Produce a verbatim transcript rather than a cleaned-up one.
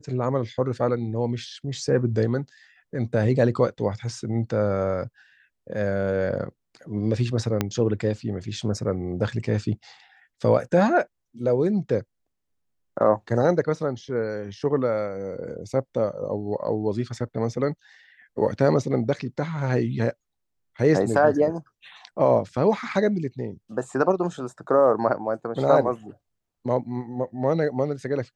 العمل الحُر فعلًا إن هو مش مش ثابت دايمًا، أنت هييجي عليك وقت وهتحس إن أنت آآ ما فيش مثلًا شغل كافي، ما فيش مثلًا دخْل كافي، فوقتها لو أنت آه. كان عندك مثلًا ش شُغلة ثابتة أو أو وظيفة ثابتة مثلًا، وقتها مثلًا الدخْل بتاعها هي هيسند هيساعد مثلًا، يعني؟ آه، فهو ح حاجة من الاتنين. بس ده برضه مش الاستقرار، ما ما أنت مش ما أنا فاهم عارف، قصدي. ما ما ما أنا ما أنا لسه جاي لك